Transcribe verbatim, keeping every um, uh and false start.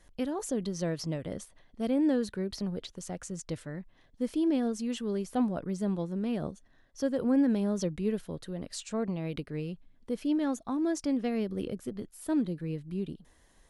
It also deserves notice that in those groups in which the sexes differ, the females usually somewhat resemble the males, so that when the males are beautiful to an extraordinary degree, the females almost invariably exhibit some degree of beauty.